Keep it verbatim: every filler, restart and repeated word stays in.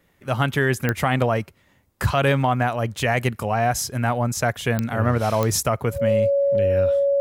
the hunters, and they're trying to like cut him on that like jagged glass in that one section. I remember that always stuck with me. Yeah.